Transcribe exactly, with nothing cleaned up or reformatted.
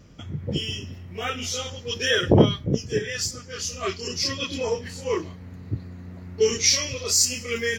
die manusava o poder para interesse personal. Corrupção não tem uma roupa forma. Corrupção não é simplesmente